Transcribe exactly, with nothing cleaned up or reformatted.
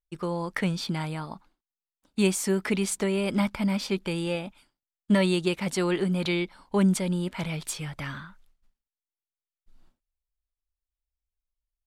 고 근신하여 예수 그리스도에 나타나실 때에 너희에게 가져올 은혜를 온전히 바랄지어다.